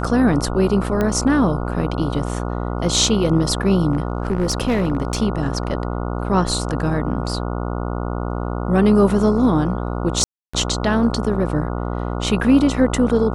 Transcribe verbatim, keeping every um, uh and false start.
"Clarence waiting for us now," cried Edith, as she and Miss Green, who was carrying the tea basket, crossed the gardens. Running over the lawn, which stretched down to the river, she greeted her two little